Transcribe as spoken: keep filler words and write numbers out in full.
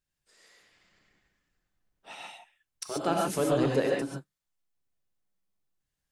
هو انت عارف الفاينل هيبدأ امتى؟